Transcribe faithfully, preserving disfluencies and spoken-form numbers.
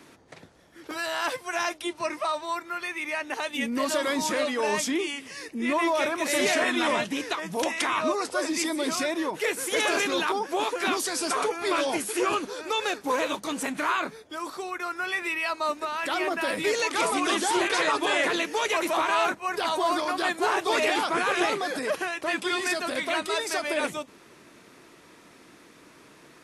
Frankie, por favor, no le diré a nadie. No será en serio, ¿sí? No lo haremos en serio. ¡La maldita boca! ¿No lo estás diciendo en serio? ¡Que cierren la boca! ¡No seas estúpido! ¡Maldición! ¡No me puedo concentrar! Lo juro, no le diré a mamá. ¡Cálmate! Dile que si no cierra la boca, le voy a disparar. Por favor, no me mates. Voy a dispararle. ¡Cálmate! Tranquilízate, tranquilízate.